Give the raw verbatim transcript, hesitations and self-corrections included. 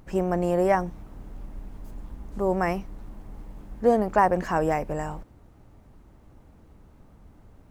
พิมพ์มณีหรือยังรู้ไหมเรื่องนั้นกลายเป็นข่าวใหญ่ไปแล้ว